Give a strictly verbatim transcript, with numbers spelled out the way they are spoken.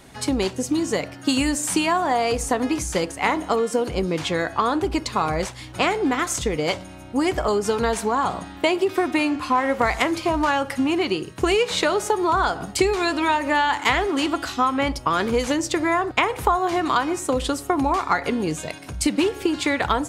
to make this music. He used C L A seventy-six and Ozone Imager on the guitars and mastered it with Ozone as well. Thank you for being part of our M T M Y L community. Please show some love to Rudraga and leave a comment on his Instagram and follow him on his socials for more art and music. To be featured on